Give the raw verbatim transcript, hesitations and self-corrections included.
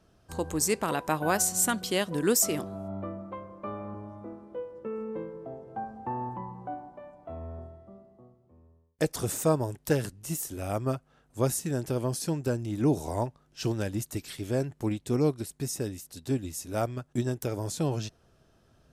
proposé par la paroisse Saint-Pierre de l'Océan. Être femme en terre d'islam, voici l'intervention d'Annie Laurent, journaliste, écrivaine, politologue, spécialiste de l'islam, une intervention enregistrée.